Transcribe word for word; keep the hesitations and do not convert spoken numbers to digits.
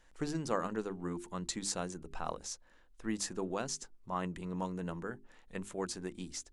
Prisons are under the roof on two sides of the palace, three to the west, mine being among the number, and four to the east,